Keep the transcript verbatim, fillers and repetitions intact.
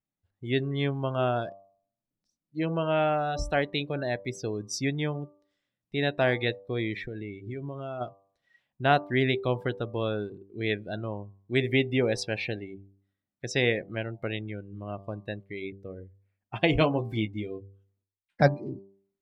Yun yung mga yung mga starting ko na episodes, yun yung tina-target ko usually. Yung mga not really comfortable with ano, with video especially. Kasi meron pa rin yun, mga content creator. Ayaw mag-video. Tag